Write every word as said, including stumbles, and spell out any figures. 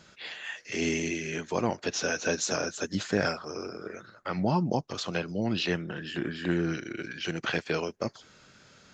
Et voilà, en fait, ça, ça, ça, ça diffère. Euh, à moi, moi, personnellement, j'aime, je, je, je ne préfère pas